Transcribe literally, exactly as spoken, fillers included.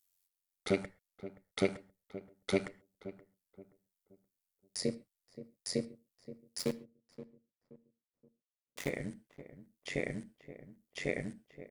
Click, click, click, click, click, click, click. Sip, sip, sip, sip, sip, sip. Chair, chair, chair, chair, chair, chair.